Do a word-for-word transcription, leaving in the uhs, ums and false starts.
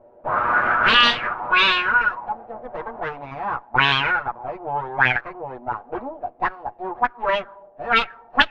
Trong trong cái tiệm bánh mì này á, bà là phải ngồi là cái người mà đứng là chăn là kêu khách vô, hiểu không?